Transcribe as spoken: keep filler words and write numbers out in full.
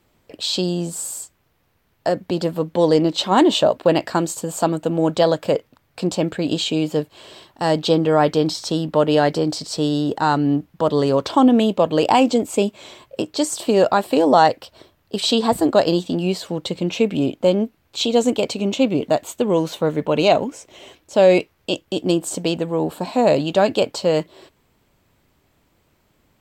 she's a bit of a bull in a china shop when it comes to some of the more delicate contemporary issues of uh, gender identity, body identity, um, bodily autonomy, bodily agency. It just feel I feel like if she hasn't got anything useful to contribute, then she doesn't get to contribute. That's the rules for everybody else. So it, it needs to be the rule for her. You don't get to